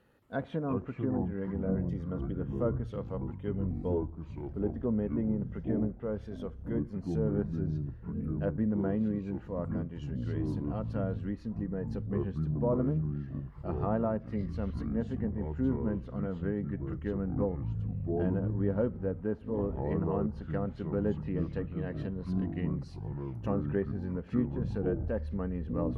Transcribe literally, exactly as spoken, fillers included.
Action on procurement irregularities must be the focus of our procurement bill. Political meddling in the procurement process of goods and services have been the main reason for our country's regress, and O U T A has recently made submissions to Parliament uh, highlighting some significant improvements on a very good procurement bill, and uh, we hope that this will enhance accountability and taking action against transgressors in the future so that tax money is well